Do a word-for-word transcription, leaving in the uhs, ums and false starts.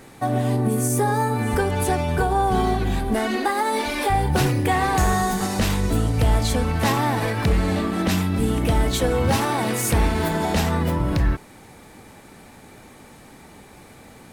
네 손 꼭 잡고 난 말해볼까. 네가 좋다고 네가 좋아서